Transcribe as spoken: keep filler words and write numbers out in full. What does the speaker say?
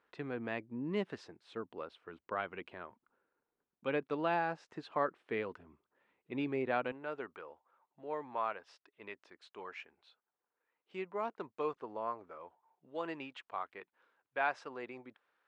Tim a magnificent surplus for his private account. But at the last his heart failed him, and he made out another bill, more modest in its extortions. He had brought them both along, though, one in each pocket, vacillating between